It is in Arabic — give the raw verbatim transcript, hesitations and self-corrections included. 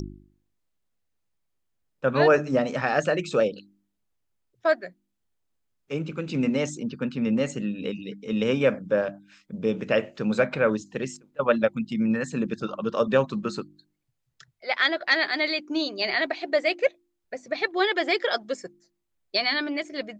طب هو بس. يعني هسألك سؤال. اتفضل. انت كنت من الناس انت كنت من الناس اللي, اللي هي ب... ب... بتاعت مذاكرة وستريس وكده، ولا كنت من الناس اللي بت... بتقضيها وتتبسط؟ لا، انا انا انا الاثنين، يعني انا بحب اذاكر، بس بحب وانا بذاكر اتبسط. يعني انا من الناس اللي